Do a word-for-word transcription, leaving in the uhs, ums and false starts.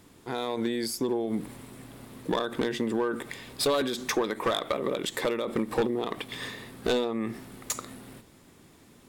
how these little wire connections work. So I just tore the crap out of it. I just cut it up and pulled them out. Um,